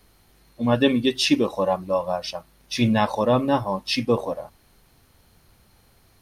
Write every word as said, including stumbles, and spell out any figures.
اومده میگه چی بخورم لاغر شم. چی نخورم نه ها، چی بخورم.